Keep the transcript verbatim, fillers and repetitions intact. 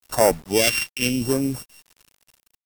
called Breck Engines.